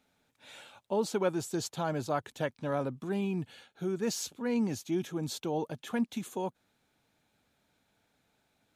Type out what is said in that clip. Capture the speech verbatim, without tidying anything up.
Also with us this time is architect Narella Breen, who this spring is due to install a twenty-four